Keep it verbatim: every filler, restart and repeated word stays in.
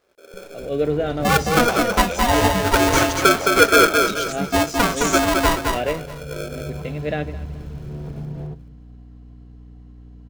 अब अगर उसे आना होगा अरे पिटेंगे फिर आगे।